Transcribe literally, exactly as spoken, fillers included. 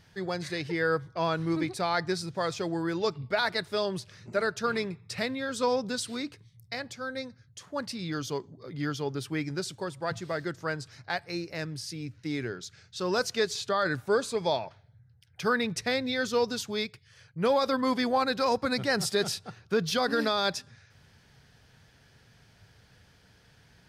Every Wednesday here on Movie Talk. This is the part of the show where we look back at films that are turning ten years old this week and turning twenty years old, years old this week. And this, of course, brought to you by good friends at A M C Theaters. So let's get started. First of all, turning ten years old this week, no other movie wanted to open against it. The juggernaut,